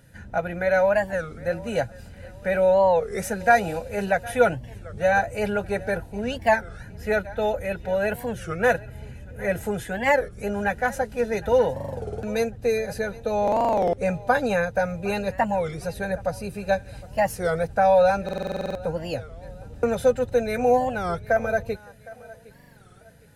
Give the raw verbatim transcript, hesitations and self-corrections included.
a primera hora del, del día. Pero es el daño, es la acción, ya es lo que perjudica, ¿cierto?, el poder funcionar, el funcionar en una casa que es de todo. Realmente, ¿cierto?, empaña también estas movilizaciones pacíficas que se han estado dando estos días. Nosotros tenemos unas cámaras que